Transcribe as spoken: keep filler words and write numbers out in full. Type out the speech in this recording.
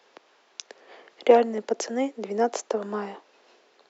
реальные пацаны двенадцатого мая